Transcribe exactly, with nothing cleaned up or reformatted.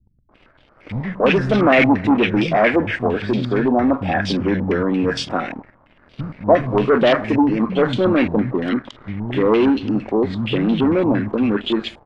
What is the magnitude of the average force exerted on the passenger during this time? But we'll go back to the impulse momentum theorem. J equals change in momentum, which is